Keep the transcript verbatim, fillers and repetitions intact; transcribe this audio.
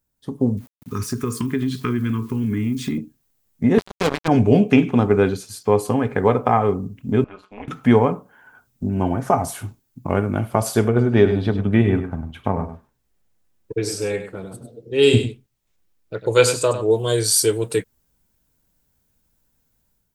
tipo, a situação que a gente está vivendo atualmente, e já vem há um bom tempo, na verdade, essa situação, é que agora tá, meu Deus, muito pior, não é fácil. Olha, não é fácil ser brasileiro, a gente é muito guerreiro, cara, deixa eu falar. Pois é, cara. Ei, a conversa tá boa, mas eu vou ter